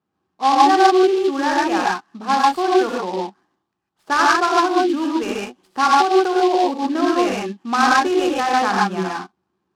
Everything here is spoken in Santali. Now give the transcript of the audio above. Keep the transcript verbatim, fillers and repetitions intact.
ᱚᱝᱜᱟᱵᱟᱵᱩᱛᱤ ᱪᱩᱲᱟᱹ ᱨᱮᱭᱟᱜ ᱵᱷᱟস্ᱠᱚᱨᱡᱚ ᱠᱚ ᱥᱟᱛᱵᱟᱦᱚᱱ ᱡᱩᱜᱽ ᱨᱮ ᱥᱛᱷᱟᱯᱚᱛᱛᱚ ᱩᱛᱱᱟᱹᱣ ᱨᱮᱱ ᱢᱟᱬᱛᱮ ᱞᱮᱠᱟᱭ ᱠᱟᱹᱢᱤᱭᱟ।